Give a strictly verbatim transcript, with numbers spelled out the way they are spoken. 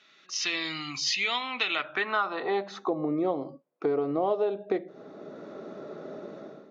exención de la pena de excomunión, pero no del pecado.